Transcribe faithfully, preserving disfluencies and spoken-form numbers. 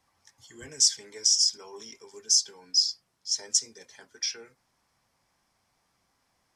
He ran his fingers slowly over the stones, sensing their temperature.